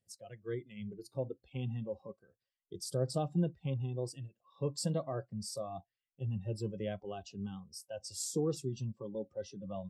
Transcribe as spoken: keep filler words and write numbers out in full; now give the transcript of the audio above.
It's got a great name, but it's called the Panhandle Hooker. It starts off in the Panhandles and it hooks into Arkansas and then heads over the Appalachian Mountains. That's a source region for low pressure development.